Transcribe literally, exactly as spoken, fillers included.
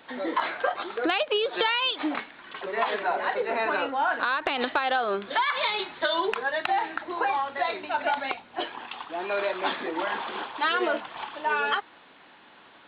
Lacey, you straight? I think the fight over. That ain't two. Y'all know that makes it worse. Nah, I'm a...